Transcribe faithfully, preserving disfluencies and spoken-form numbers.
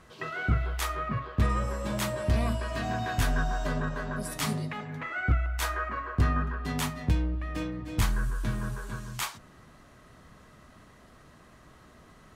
Let's get it.